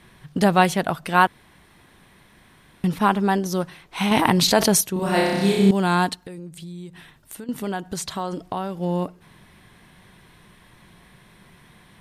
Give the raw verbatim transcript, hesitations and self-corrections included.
Und da war ich halt auch gerade, mein Vater meinte so, hä, anstatt dass du halt jeden Monat irgendwie fünfhundert bis tausend Euro